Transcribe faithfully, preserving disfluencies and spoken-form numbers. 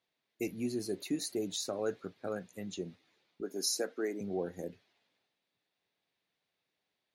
It uses a two-stage solid propellant engine with a separating warhead.